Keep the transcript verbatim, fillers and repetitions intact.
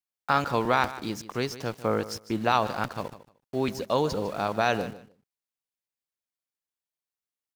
Uncle Ralph is Christopher's beloved uncle, who is also a villain.